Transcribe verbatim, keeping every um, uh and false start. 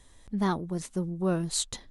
That was the worst.